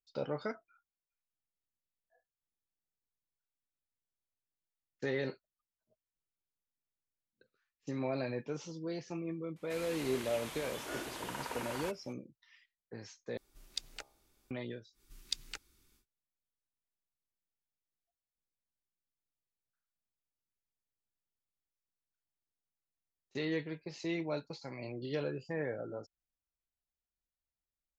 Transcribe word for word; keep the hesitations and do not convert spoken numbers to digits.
¿Está roja? Sí, Simón, la neta, esos güeyes son bien buen pedo y la última vez que pues, fuimos con ellos, son, este, con ellos. Sí, yo creo que sí, igual pues también, yo ya le dije a las